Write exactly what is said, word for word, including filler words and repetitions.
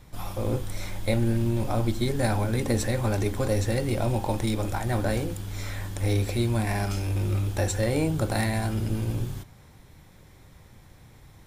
Ở, em ở vị trí là quản lý tài xế hoặc là điều phối tài xế thì ở một công ty vận tải nào đấy, thì khi mà tài xế người ta